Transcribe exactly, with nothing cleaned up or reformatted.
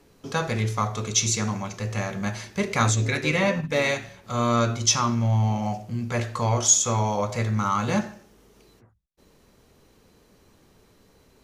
per il fatto che ci siano molte terme. Per caso gradirebbe, eh, diciamo, un percorso termale?